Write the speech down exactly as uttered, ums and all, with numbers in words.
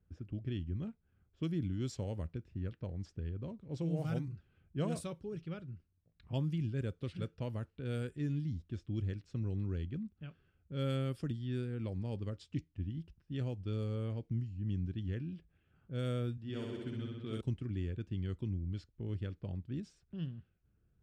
disse to krigene, så ville U S A vært et helt annet sted i dag. Altså, og verden. Han, ja, U S A påvirker verden. Han ville rett og slett ha vært eh, en like stor helt som Ronald Reagan, ja. eh, fordi landet hadde vært styrterikt, de hadde hatt mye mindre gjeld, eh, de hadde kunnet kontrollere ting økonomisk på helt annet vis. Mm.